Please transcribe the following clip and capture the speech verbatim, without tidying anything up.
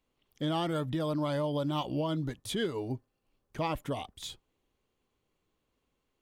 in honor of Dylan Raiola not one but two cough drops.